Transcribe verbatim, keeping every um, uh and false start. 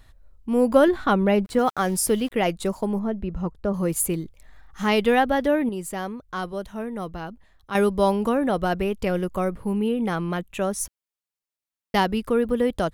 মোগল সাম্ৰাজ্য আঞ্চলিক ৰাজ্যসমূহত বিভক্ত হৈছিল, হায়দৰাবাদৰ নিজাম, আৱধৰ নৱাব আৰু বংগৰ নৱাবে তেওঁলোকৰ ভূমিৰ নামমাত্ৰ স্বত্ব দাবী কৰিবলৈ তৎপৰ।